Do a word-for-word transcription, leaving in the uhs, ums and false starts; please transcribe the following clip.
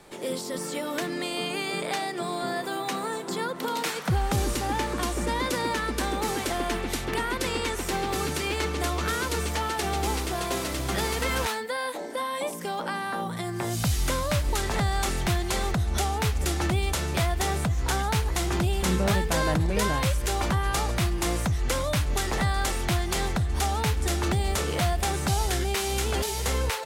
It's just you and me, and no other one. You pull me closer, I said that I know ya. Got me in so deep, now I'ma start over. Baby, when the lights go out and there's no one else, when you holding me, yeah, that's all I need. When the lights go out and there's no one else, when you holding me, yeah, that's all I need.